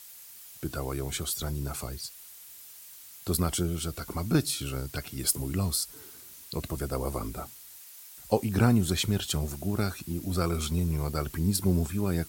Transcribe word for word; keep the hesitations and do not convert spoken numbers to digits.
Pytała ją siostra Nina Fajs. To znaczy, że tak ma być, że taki jest mój los, odpowiadała Wanda. O igraniu ze śmiercią w górach i uzależnieniu od alpinizmu mówiła jak